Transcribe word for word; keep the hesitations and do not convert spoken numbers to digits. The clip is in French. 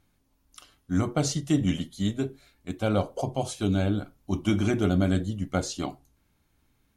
L'opacité du liquide est alors proportionnelle au degré de la maladie du patient.